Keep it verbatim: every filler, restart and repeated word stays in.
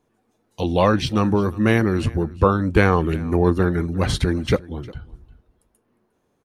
A large number of manors were burned down in northern and western Jutland.